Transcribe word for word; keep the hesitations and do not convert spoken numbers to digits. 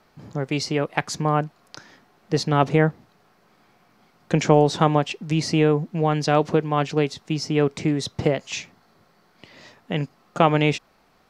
or V C O X mod. This knob here controls how much V C O one's output modulates V C O two's pitch. In combination